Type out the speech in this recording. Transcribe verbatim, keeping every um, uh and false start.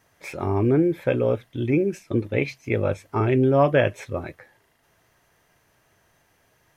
Samen verläuft links und rechts jeweils ein Lorbeerzweig.